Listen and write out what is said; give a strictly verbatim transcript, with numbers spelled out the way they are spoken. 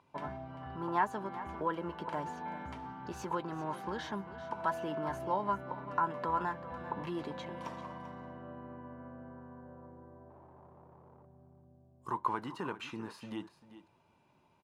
Меня зовут Оля Микитась, и сегодня мы услышим последнее слово Антона Вирича. Руководитель общины свидетелей.